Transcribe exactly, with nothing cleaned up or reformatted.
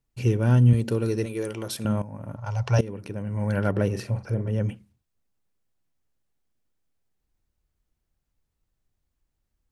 de baño y todo lo que tiene que ver relacionado a, a la playa, porque también vamos a ir a la playa si vamos a estar en Miami.